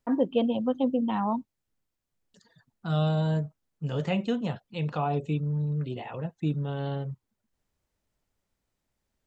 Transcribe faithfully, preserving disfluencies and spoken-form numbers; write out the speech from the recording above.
Thám Tử Kiên thì em có xem phim nào không? Ờ, nửa tháng trước nha em coi phim địa đạo đó, phim ờ,